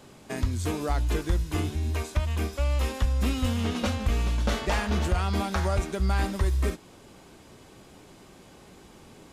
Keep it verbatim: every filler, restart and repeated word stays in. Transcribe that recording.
And so rock to the beat. Mm. Dan Drummond was the man with the